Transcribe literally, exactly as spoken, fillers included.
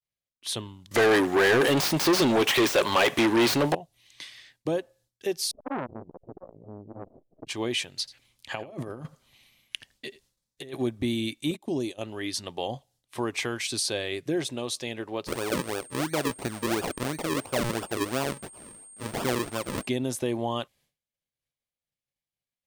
some very rare instances, in which case that might be reasonable. But it's situations. However, it, it would be equally unreasonable for a church to say, there's no standard whatsoever. Anybody can do it as they want, begin as they want,